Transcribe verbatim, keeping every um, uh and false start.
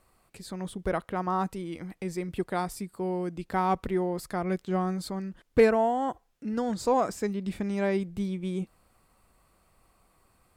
che sono super acclamati, esempio classico DiCaprio, Scarlett Johansson, però non so se li definirei divi.